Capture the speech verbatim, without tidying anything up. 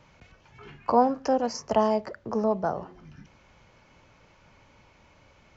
counter strike global